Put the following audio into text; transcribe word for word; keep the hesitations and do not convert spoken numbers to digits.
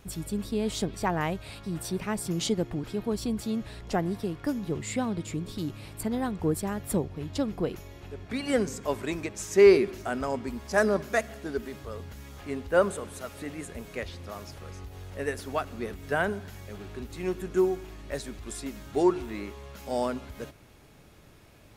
及津贴省下来，以其他形式的补贴或现金转移给更有需要的群体，才能让国家走回正轨。The billions of ringgit saved are now being channeled back to the people in terms of subsidies and cash transfers. And that's what we have done and will continue to do as we proceed boldly on the